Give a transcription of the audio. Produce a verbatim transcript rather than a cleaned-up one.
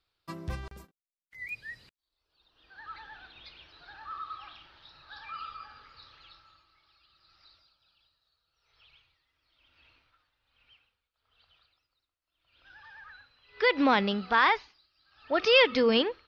Good morning, Buzz. What are you doing?